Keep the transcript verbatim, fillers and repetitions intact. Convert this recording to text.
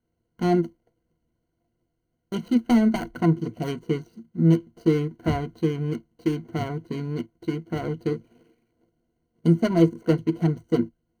And if you found that complicated, knit two, purl two, knit two, purl two, knit two, purl two, in some ways it's going to become sim